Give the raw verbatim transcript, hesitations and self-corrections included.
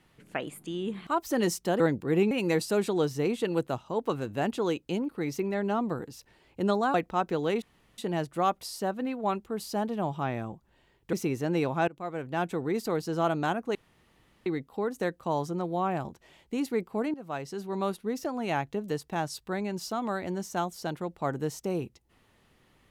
feisty. Hobson is studying breeding their socialization with the hope of eventually increasing their numbers. In the last, white population has dropped seventy-one percent in Ohio. During the season, the Ohio Department of Natural Resources automatically records their calls in the wild. These recording devices were most recently active this past spring and summer in the south central part of the state.